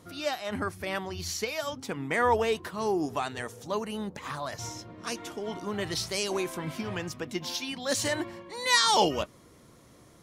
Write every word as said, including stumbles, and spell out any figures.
Fia and her family sailed to Merowe Cove on their floating palace. I told Una to stay away from humans, but did she listen? No!